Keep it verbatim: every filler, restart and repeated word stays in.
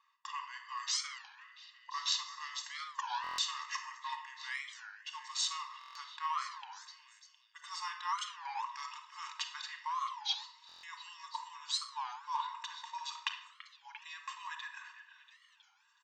Coming, I said. I suppose the entire search would not be made till the servant had died, because I doubted not that the burnt Betty Miles, near all the corners of my apartment and closet, would be employed in it.